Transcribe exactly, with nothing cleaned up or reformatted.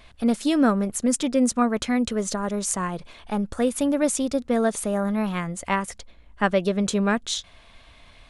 In a few moments Mister Dinsmore returned to his daughter's side, and placing the receipted bill of sale in her hands, asked, "Have I given too much?"